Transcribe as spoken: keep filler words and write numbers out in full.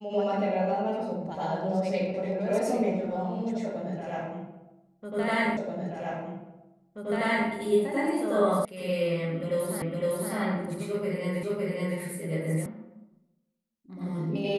como material más resultados, no sé, por ejemplo, eso me ayudó mucho con el trabajo. Total, con el trabajo. Total, y están estos que lo usan, lo usan, los chicos que tienen, chicos que tienen déficit de atención. Muy bien.